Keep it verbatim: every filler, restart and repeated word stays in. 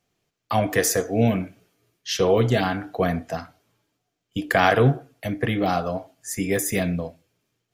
Aunque según Shōyán cuenta, Hikaru en privado sigue siendo